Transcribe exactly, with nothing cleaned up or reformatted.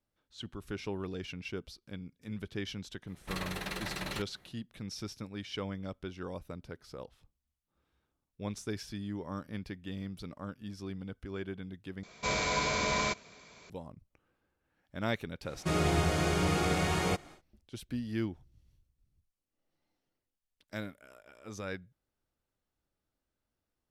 superficial relationships and invitations to confirm is to just keep consistently showing up as your authentic self. Once they see you aren't into games and aren't easily manipulated into giving, move on. And I can attest to that. Just be you. And as I